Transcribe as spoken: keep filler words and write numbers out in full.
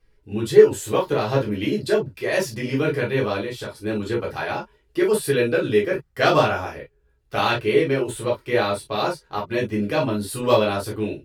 مجھے اس وقت راحت ملی جب گیس ڈیلیور کرنے والے شخص نے مجھے بتایا کہ وہ سلنڈر لے کر کب آ رہا ہے تاکہ میں اس وقت کے آس پاس اپنے دن کا منصوبہ بنا سکوں۔